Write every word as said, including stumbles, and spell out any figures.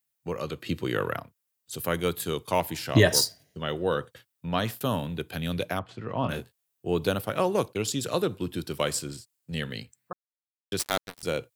what other people you're around. So if I go to a coffee shop yes. or to my work, my phone, depending on the apps that are on it, will identify, oh, look, there's these other Bluetooth devices near me. It just happens that